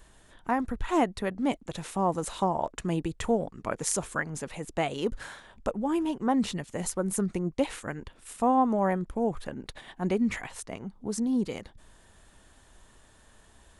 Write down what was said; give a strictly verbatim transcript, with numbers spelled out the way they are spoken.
I am prepared to admit that a father's heart may be torn by the sufferings of his babe, but why make mention of this when something different, far more important and interesting, was needed?